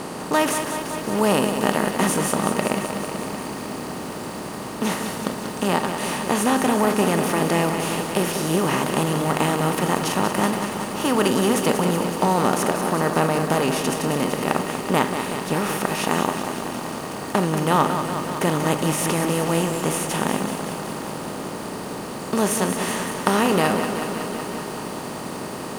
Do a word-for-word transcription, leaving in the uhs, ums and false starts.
Life's way better as a zombie. Yeah, that's not gonna work again, friendo. If you had any more ammo for that shotgun, he would have used it when you almost got cornered by my buddies just a minute ago. Now, you're fresh out. I'm not gonna let you scare me away this time. Listen, I know